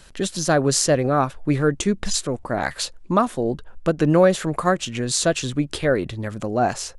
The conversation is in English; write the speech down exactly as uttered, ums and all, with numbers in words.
Just as I was setting off, we heard two pistol cracks, muffled, but the noise from cartridges such as we carried nevertheless.